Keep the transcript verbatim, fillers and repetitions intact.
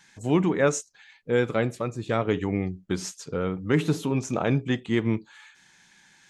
Obwohl du erst äh, dreiundzwanzig Jahre jung bist, äh, möchtest du uns einen Einblick geben,